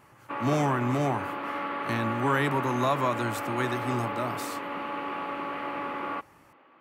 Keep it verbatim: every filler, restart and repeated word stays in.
more and more, and we're able to love others the way that he loved us.